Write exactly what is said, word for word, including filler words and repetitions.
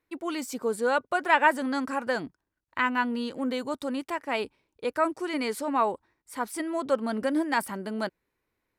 पलिसिखौ जोबोद रागा जोंनो ओंखारदों! आं आंनि उन्दै गथ'नि थाखाय एकाउन्ट खुलिनाय समाव साबसिन मदद मोनगोन होन्ना सानदोंमोन।